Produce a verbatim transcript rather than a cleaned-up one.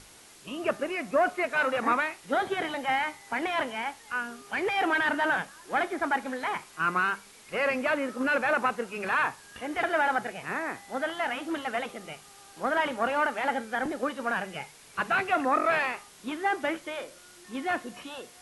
நீங்க பெரிய ஜோசியக்காருடைய மகன். ஜோசியர் இல்லங்க, பண்ணையாருங்க. பண்ணையார் மனா இருந்தாலும் உழைச்சு சம்பாதிக்கும்ல. ஆமா. வேற எங்கயாவது இதுக்கு முன்னால வேலை பார்த்திருக்கீங்களா? ரெண்டு இடத்துல வேலை பார்த்திருக்கேன். முதல்ல ரைஸ் மில்ல வேலை செஞ்சேன். முதலாளி முறையோட வேலை கத்து தரம்னு குளிச்சு போனாருங்க. அதாங்க முறை. இதுதான் பெல்ட், இதுதான் சுச்சி,